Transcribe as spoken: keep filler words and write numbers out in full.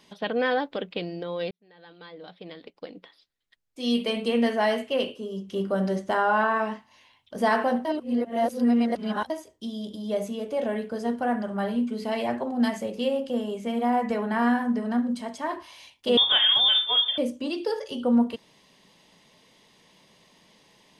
pasar nada porque no es nada malo a final de cuentas. Sí, te entiendo, sabes que, que, que cuando estaba, o sea, cuando vi las memes y, y así de terror y cosas paranormales, incluso había como una serie que esa era de una, de una muchacha que espíritus y como que